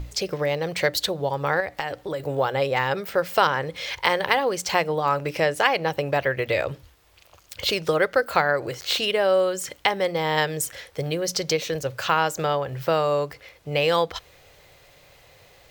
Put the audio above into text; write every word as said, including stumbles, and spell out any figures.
take random trips to Walmart at like one a.m. for fun, and I'd always tag along because I had nothing better to do. She'd load up her cart with Cheetos, M and M's, the newest editions of Cosmo and Vogue, nail polish.